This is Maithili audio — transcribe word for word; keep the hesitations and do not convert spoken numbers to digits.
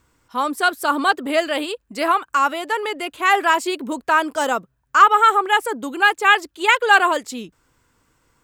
हमसभ सहमत भेल रही जे हम आवेदनमे देखायल राशिक भुगतान करब। आब अहाँ हमरासँ दूगुना चार्ज किएक लऽ रहल छी?